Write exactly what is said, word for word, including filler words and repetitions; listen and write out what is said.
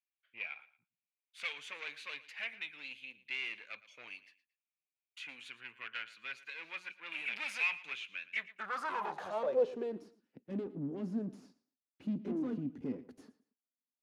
Yeah. So so like so like technically he did appoint two Supreme Court justices. That's- It wasn't really an It wasn't- accomplishment. It, it wasn't an accomplishment, and it wasn't people he picked.